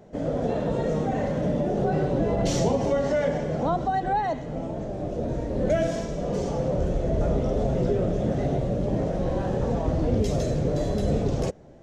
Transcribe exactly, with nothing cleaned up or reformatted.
One point red. One point red. Red.